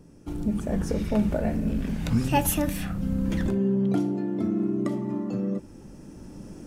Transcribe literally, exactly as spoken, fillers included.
El saxofón para niños. Saxofón.